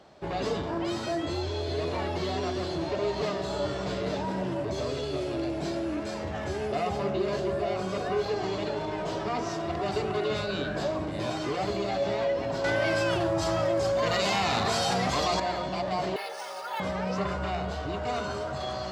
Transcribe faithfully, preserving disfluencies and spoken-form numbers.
Kemudian ada Sugerejo, kemudian juga berbujuk Kos Kemudian Banyuwangi, luar biasa. Serta hitam